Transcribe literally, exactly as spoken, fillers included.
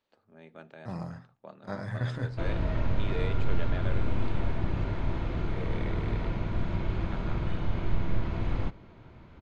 Me di cuenta en ese momento, Ah, cuando, cuando ah, empecé. Y de hecho llamé a la aerolínea. eh, ajá.